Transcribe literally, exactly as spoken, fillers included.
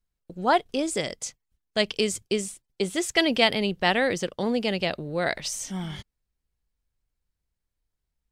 what is it? Like, is is is this going to get any better? Or is it only going to get worse?